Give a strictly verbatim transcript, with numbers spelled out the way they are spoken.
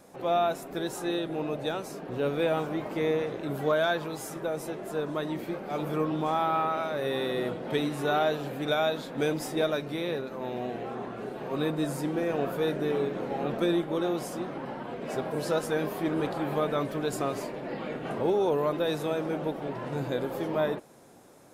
Pas stressé mon audience. J'avais envie qu'ils voyagent aussi dans cet magnifique environnement et paysage, village. Même s'il y a la guerre, on, on est des humains, on, fait des, on peut rigoler aussi. C'est pour ça que c'est un film qui va dans tous les sens. Oh, au Rwanda, ils ont aimé beaucoup. Le film a été